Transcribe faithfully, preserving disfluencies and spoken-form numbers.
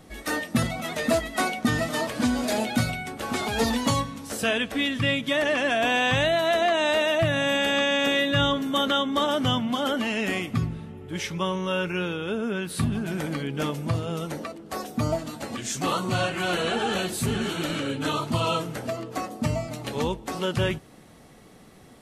Serpil de gel, aman aman aman ey, düşmanlar ölsün aman. Düşmanlar ölsün aman. Hopla da